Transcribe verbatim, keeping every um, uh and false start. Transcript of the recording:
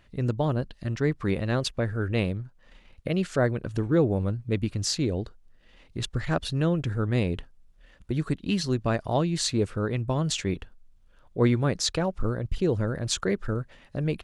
In the bonnet and drapery announced by her name, any fragment of the real woman may be concealed, is perhaps known to her maid, but you could easily buy all you see of her in Bond Street, or you might scalp her and peel her and scrape her and make